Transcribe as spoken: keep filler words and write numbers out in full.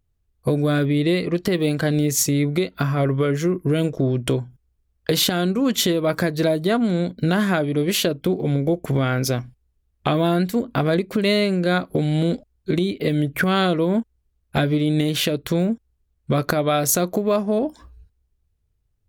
orwabaire rutebekanisiibwe aha rubaju rw'enguuto. Eshanduukye bakagiragyamu n'aha biro bishatu omu gw'okubanza. Abantu abarikurenga omuri emitwaro abiri n'eshatu bakabaasa kubaho